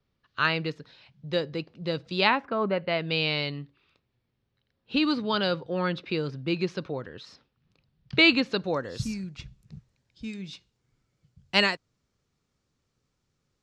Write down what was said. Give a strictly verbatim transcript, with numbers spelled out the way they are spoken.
I am just the the the fiasco that that man. He was one of Orange Peel's biggest supporters, biggest supporters, huge, huge, and I.